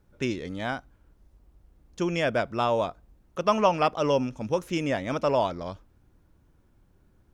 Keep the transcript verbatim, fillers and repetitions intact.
ติอย่างเงี้ยจูเนียร์แบบเราอ่ะก็ต้องรองรับอารมณ์ของพวกซีเนียร์อย่างเงี้ยมาตลอดเหรอ